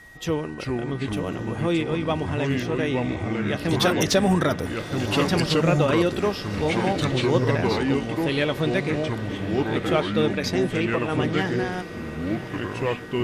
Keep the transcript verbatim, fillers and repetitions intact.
Chubo, hemos dicho, bueno, pues hoy, hoy vamos a la emisora y, y hacemos Echa, echamos un rato. Y echamos un rato. Hay otros como otras, como Celia Lafuente, que ha hecho acto de presencia ahí por la mañana.